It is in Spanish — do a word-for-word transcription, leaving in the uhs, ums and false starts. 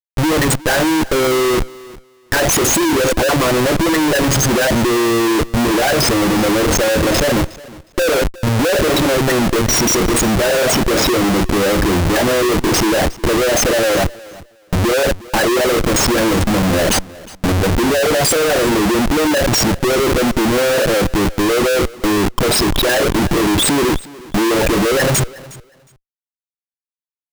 están eh, accesibles a la mano, no tienen la necesidad de mudarse o de moverse a otra zona. Pero yo personalmente, si se presentara la situación de que okay, ya no hay electricidad, ¿qué voy a hacer ahora? Yo haría lo que hacían los monjes. Me a una zona donde yo entienda que si puedo continuar, eh, que puedo eh, cosechar y producir lo que voy a hacer